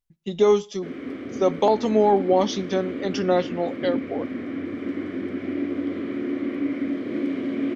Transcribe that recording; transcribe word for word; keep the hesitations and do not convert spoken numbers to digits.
he goes to the Baltimore-Washington International Airport.